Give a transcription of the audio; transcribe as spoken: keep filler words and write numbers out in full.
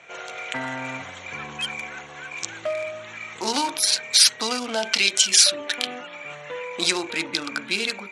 Луц всплыл на третьи сутки. Его прибило к берегу